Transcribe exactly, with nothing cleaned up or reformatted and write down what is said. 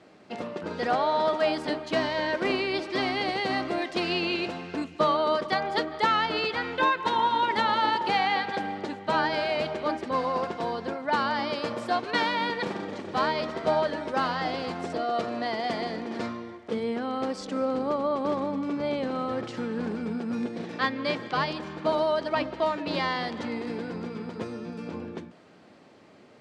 That always have cherished liberty, who fought and have died and are born again, to fight once more for the rights of men, to fight for the rights of men. They are strong, they are true, and they fight for the right for me and you.